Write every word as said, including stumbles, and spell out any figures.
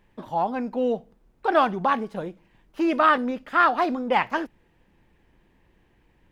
ขอเงินกูก็นอนอยู่บ้านเฉยๆที่บ้านมีข้าวให้มึงแดกทั้ง